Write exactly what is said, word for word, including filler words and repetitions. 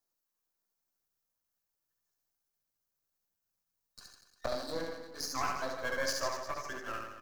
Is not like the rest of the filter.